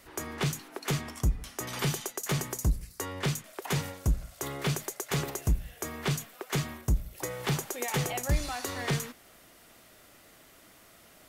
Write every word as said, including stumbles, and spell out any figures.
We got every mushroom.